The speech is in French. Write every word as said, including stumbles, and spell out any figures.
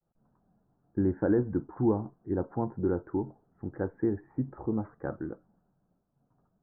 Les falaises de Ploua et la pointe de la Tour sont classées sites remarquables.